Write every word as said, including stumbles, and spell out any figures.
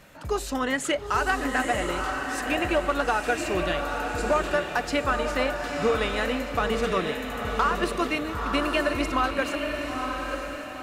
को सोने से आधा घंटा पहले स्किन के ऊपर लगाकर सो जाएं। सुबह उठकर अच्छे पानी से धो लें, यानी पानी से धो लें। आप इसको दिन दिन के अंदर भी इस्तेमाल कर सकते हैं।